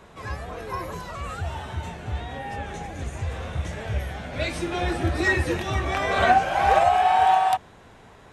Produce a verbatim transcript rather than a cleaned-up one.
Make some noise for Tennessee Waterboard!